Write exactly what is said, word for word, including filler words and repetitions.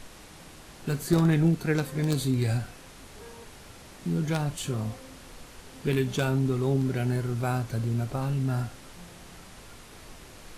L'azione nutre la frenesia. Io giaccio, veleggiando l'ombra nervata di una palma,